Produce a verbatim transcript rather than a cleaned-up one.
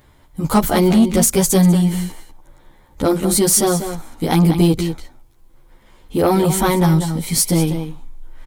Im Kopf ein Lied, das gestern lief. Don't lose yourself, wie ein Gebet. You only find out if you stay.